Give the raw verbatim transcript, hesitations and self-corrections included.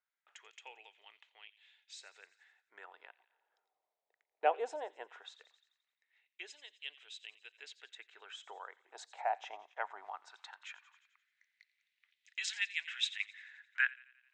to a total of one point seven million. Now, isn't it interesting? Isn't it interesting that this particular story is catching everyone's attention? Isn't it interesting that